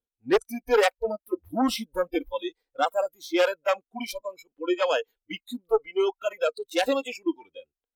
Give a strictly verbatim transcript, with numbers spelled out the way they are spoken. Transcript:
নেতৃত্বের একমাত্র ভুল সিদ্ধান্তের ফলে রাতারাতি শেয়ারের দাম কুড়ি শতাংশ পড়ে যাওয়ায় বিক্ষুব্ধ বিনিয়োগকারীরা তো চেঁচামেচি শুরু করে দেন।